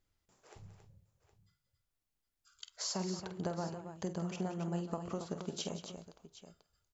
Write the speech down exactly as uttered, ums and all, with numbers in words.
салют давай ты должна на мои вопросы отвечать